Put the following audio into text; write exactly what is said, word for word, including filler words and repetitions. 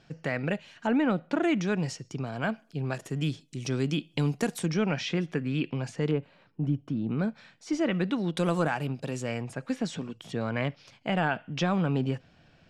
settembre, almeno tre giorni a settimana, il martedì, il giovedì e un terzo giorno a scelta di una serie di team, si sarebbe dovuto lavorare in presenza. Questa soluzione era già una mediazione